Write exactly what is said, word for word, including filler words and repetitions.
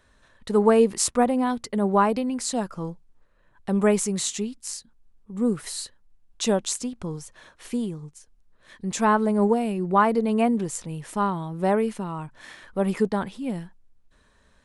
to the wave spreading out in a widening circle, embracing streets, roofs, church steeples, fields, and travelling away, widening endlessly, far, very far, where he could not hear.